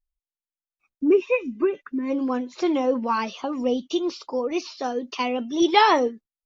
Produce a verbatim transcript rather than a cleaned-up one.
Missus Brickman wants to know why her rating score is so terribly low.